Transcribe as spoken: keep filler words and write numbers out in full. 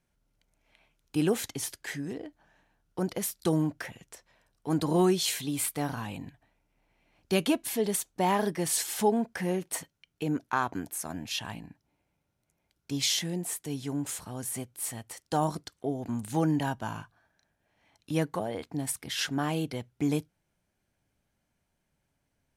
Die Luft ist kühl und es dunkelt und ruhig fließt der Rhein. Der Gipfel des Berges funkelt im Abendsonnenschein. Die schönste Jungfrau sitzet dort oben wunderbar. Ihr goldnes Geschmeide blitzt